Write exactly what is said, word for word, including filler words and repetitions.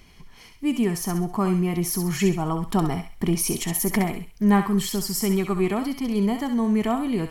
Vidio sam u kojoj mjeri su uživala u tome, prisjeća se Gray. Nakon što su se njegovi roditelji nedavno umirovili od